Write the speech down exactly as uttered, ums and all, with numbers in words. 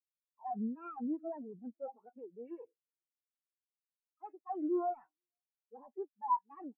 ก่อนหน้านี้ก็ยังอยู่บนตัวปกติดีเขาจะไปเรืออย่าคิดแบบนั้น